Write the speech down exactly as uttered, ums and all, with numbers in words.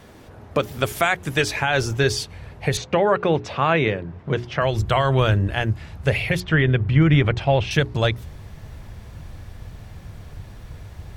But the fact that this has this historical tie-in with Charles Darwin and the history and the beauty of a tall ship like